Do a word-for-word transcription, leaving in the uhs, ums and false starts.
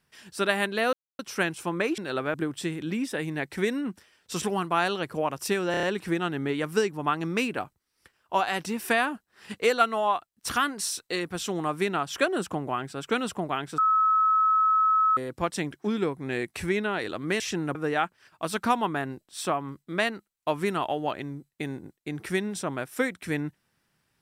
Så da han lavede Transformation, eller hvad blev til Lisa, hende her kvinden, så slog han bare alle rekorder, tævede af alle kvinderne med, jeg ved ikke hvor mange meter. Og er det fair? Eller når transpersoner vinder skønhedskonkurrencer, skønhedskonkurrencer øh, påtænkt udelukkende kvinder eller mænd, ved jeg, og så kommer man som mand og vinder over en, en, en kvinde, som er født kvinde,